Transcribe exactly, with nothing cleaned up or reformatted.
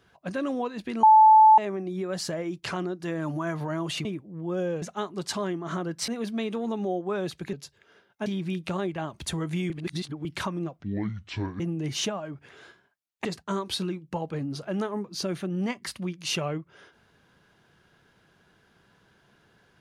I don't know what it's been like there in the U S A, Canada, and wherever else you worse. At the time, I had a t- it was made all the more worse because a T V guide app to review that we coming up later in the show. Just absolute bobbins. And that, so for next week's show,